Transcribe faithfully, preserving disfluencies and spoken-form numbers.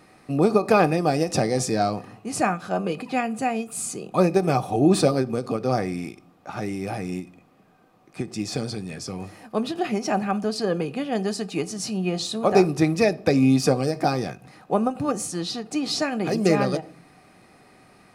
每個家人喺埋一齊嘅時候，你想和每個家人在一起，我哋都咪好想佢每一個都係係係決志相信耶穌。我們是不是很想他們都是每個人都是決志信耶穌？我哋唔淨即係地上嘅一家人，我們不只是地上的一家人。